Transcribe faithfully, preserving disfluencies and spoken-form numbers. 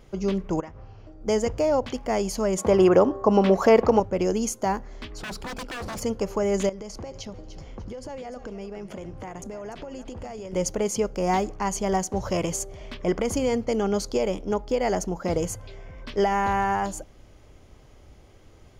coyuntura. ¿Desde qué óptica hizo este libro? Como mujer, como periodista, sus críticos dicen que fue desde el despecho. Yo sabía lo que me iba a enfrentar. Veo la política y el desprecio que hay hacia las mujeres. El presidente no nos quiere, no quiere a las mujeres. Las